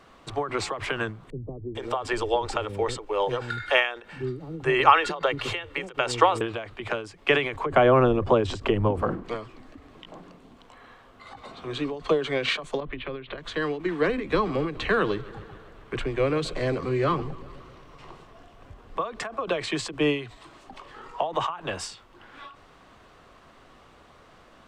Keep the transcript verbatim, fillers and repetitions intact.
more disruption in, in Thoughtseize alongside a Force of Will. Yep. And the Omnitel deck can't beat the best draws deck because getting a quick Iona into play is just game over. Yeah. So we see both players are going to shuffle up each other's decks here, and we'll be ready to go momentarily between Gonos and Muyang. Bug tempo decks used to be all the hotness.